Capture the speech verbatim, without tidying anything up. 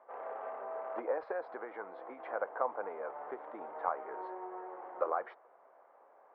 The S S divisions each had a company of fifteen Tigers. The life